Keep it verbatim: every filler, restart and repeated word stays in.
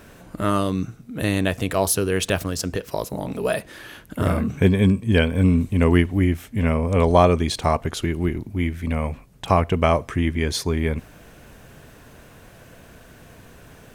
Um, and I think also there's definitely some pitfalls along the way. Um, right. and, and yeah, and you know, we've, we've, you know, a lot of these topics we, we, we've, you know, talked about previously, and